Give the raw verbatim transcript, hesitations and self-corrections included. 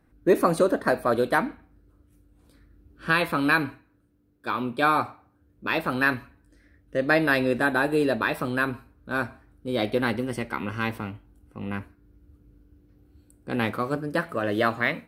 Viết phân số thích hợp vào chỗ chấm. hai phần năm cộng cho bảy phần năm. Thì bên này người ta đã ghi là bảy phần năm. À, như vậy chỗ này chúng ta sẽ cộng là hai phần phần năm. Cái này có cái tính chất gọi là giao hoán.